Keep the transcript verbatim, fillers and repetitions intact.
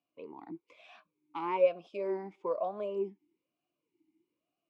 anymore. I am here for only